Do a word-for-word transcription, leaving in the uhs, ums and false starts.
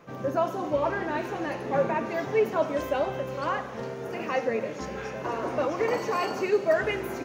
There's also water and ice on that cart back there. Please help yourself. It's hot. Stay hydrated. Uh, but we're going to try two bourbons